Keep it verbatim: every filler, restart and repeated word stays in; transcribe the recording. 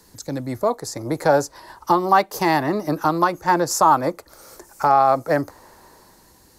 it's going to be focusing, because unlike Canon and unlike Panasonic, uh, and